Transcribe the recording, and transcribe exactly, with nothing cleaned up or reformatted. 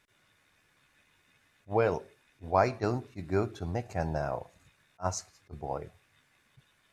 “Well, why don't you go to Mecca now?” asked the boy.